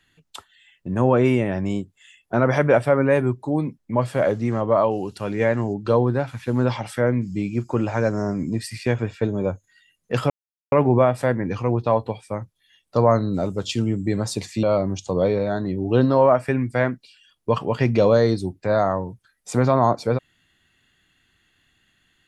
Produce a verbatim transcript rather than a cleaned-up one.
ان هو ايه يعني. انا بحب الافلام اللي هي بتكون مافيا قديمه بقى وايطاليانو والجو ده، فالفيلم ده حرفيا بيجيب كل حاجه انا نفسي فيها في الفيلم ده. اخراجه بقى فاهم، الاخراج بتاعه تحفه. طبعا الباتشينو بيمثل فيها مش طبيعيه يعني، وغير ان هو بقى فيلم فاهم، واخ- واخد جوائز وبتاع. سمعت عنه سمعت